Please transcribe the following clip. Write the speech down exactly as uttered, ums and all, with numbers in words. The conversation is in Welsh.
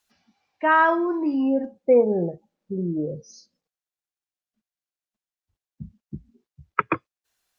Gawn ni'r bil, plîs.